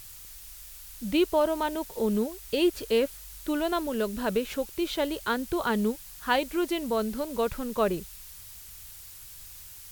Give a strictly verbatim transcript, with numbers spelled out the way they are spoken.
দ্বিপরমাণুক অণু এইচএফ তুলনামূলকভাবে শক্তিশালী আন্তঃআণু হাইড্রোজেন বন্ধন গঠন করে।